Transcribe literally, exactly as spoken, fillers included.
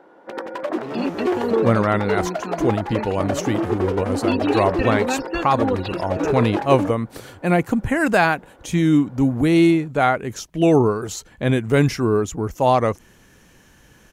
Went around and asked twenty people on the street who he was. I would draw blanks probably with all twenty of them. And I compare that to the way that explorers and adventurers were thought of.